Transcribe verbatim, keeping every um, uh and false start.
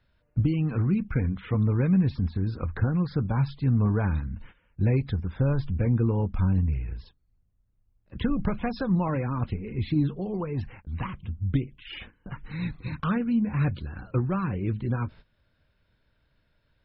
being a reprint from the reminiscences of Colonel Sebastian Moran, late of the first Bangalore pioneers. To Professor Moriarty, she's always that bitch. Irene Adler arrived in our